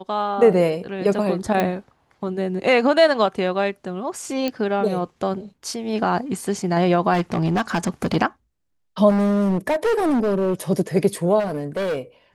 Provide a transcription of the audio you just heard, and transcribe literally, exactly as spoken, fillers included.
네네. 여가를 여가 조금 활동. 잘 보내는, 예, 보내는 것 같아요, 여가 활동을. 혹시 그러면 네. 어떤 취미가 있으시나요? 여가 활동이나 가족들이랑? 저는 카페 가는 거를 저도 되게 좋아하는데,